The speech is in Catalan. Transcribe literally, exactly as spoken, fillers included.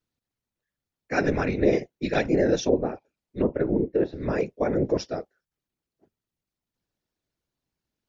Ca de mariner i galliner de soldat, no preguntes mai quant han costat.